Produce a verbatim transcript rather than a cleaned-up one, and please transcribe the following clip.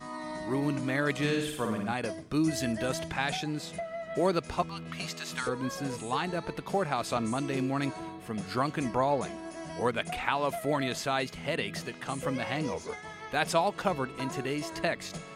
ruined marriages from a night of booze and dust passions, or the public peace disturbances lined up at the courthouse on Monday morning from drunken brawling, or the California-sized headaches that come from the hangover. That's all covered in today's text